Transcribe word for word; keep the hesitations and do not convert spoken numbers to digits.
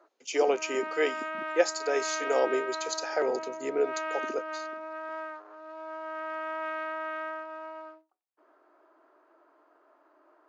Geology agree. Yesterday's tsunami was just a herald of the imminent apocalypse.